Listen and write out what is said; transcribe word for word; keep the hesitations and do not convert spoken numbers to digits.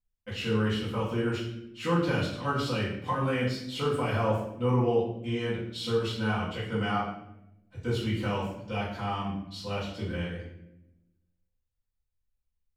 Next generation of health leaders. Short Test, Artisight, Parlance, Certify Health, Notable, and ServiceNow. Check them out at thisweekhealth dot com slash today.